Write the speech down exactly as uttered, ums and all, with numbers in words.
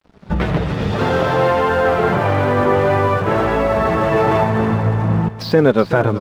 Senator Fatima